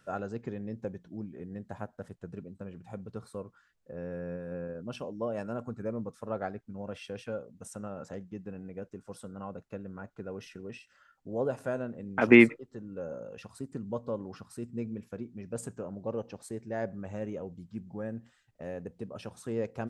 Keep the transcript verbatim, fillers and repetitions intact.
على ذكر ان انت بتقول ان انت حتى في التدريب انت مش بتحب تخسر. آه ما شاء الله، يعني انا كنت دايما بتفرج عليك من ورا الشاشة، بس انا سعيد جدا ان جات لي الفرصة ان انا اقعد اتكلم معاك كده وش لوش. وواضح فعلا ان حبيبي. شخصية ال- شخصية البطل وشخصية نجم الفريق مش بس بتبقى مجرد شخصية لاعب مهاري او بيجيب جوان. آه، ده بتبقى شخصية كاملة